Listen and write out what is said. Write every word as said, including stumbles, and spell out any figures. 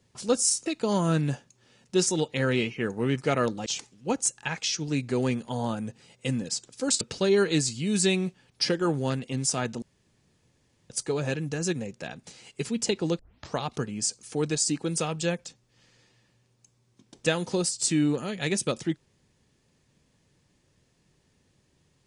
Let's stick on this little area here where we've got our light. What's actually going on in this? First, the player is using trigger one inside the. Let's go ahead and designate that. If we take a look at properties for this sequence object, down close to, I guess about three.